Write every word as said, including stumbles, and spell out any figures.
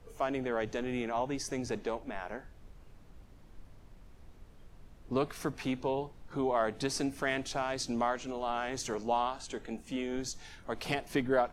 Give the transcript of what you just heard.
finding their identity in all these things that don't matter. Look for people who are disenfranchised and marginalized or lost or confused or can't figure out